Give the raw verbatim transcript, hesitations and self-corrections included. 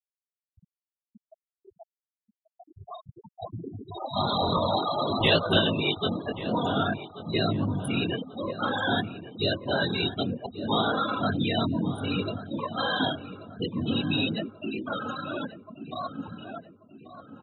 يا خالق الأجوال يا مزيل الأوهام يا خالق الأجوال يا مزيل الأوهام تجني من الإيمان